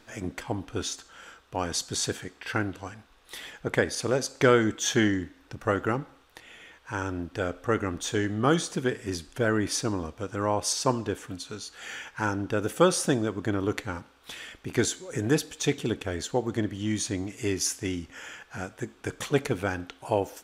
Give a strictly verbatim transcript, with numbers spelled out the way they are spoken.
encompassed by a specific trend line. Okay, so let's go to the program. And uh, program two, most of it is very similar, but there are some differences. And uh, the first thing that we're going to look at, because in this particular case, what we're going to be using is the, uh, the, the click event of